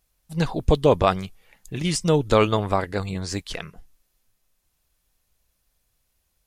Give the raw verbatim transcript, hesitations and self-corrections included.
pewnych upodobań, liznął dolną wargę językiem.